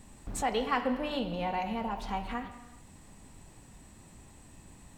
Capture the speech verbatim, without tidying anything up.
สวัสดีค่ะคุณผู้หญิงมีอะไรให้รับใช้คะ